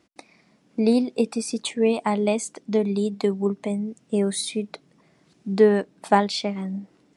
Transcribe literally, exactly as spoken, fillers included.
L'île était située à l'est de l'île de Vulpen et au sud de Walcheren.